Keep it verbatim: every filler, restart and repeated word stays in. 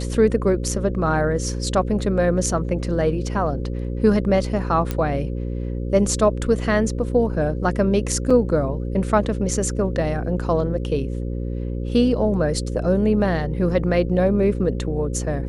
walked through the groups of admirers, stopping to murmur something to Lady Talent, who had met her halfway, then stopped with hands before her like a meek schoolgirl in front of Missus Gildea and Colin McKeith. He almost the only man who had made no movement towards her.